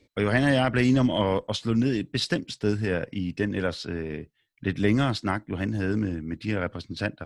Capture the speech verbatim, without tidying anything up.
Og Johanna og jeg er blevet enige om at, at slå ned et bestemt sted her i den ellers øh, lidt længere snak, Johanna havde med, med de her repræsentanter